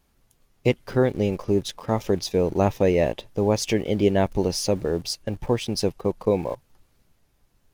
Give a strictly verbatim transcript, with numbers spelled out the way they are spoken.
It currently includes Crawfordsville, Lafayette, the western Indianapolis suburbs, and portions of Kokomo.